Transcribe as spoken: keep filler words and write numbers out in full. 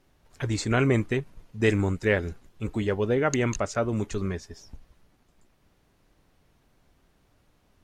Adicionalmente, del Montreal, en cuya bodega habían pasado muchos meses.